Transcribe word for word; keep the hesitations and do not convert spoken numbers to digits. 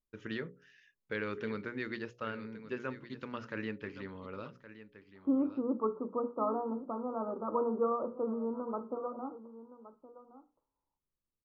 de frío, pero tengo entendido que ya están, ya está un poquito más caliente el clima, ¿verdad? Sí, sí, por supuesto. Ahora en España, la verdad, bueno, yo estoy viviendo en Barcelona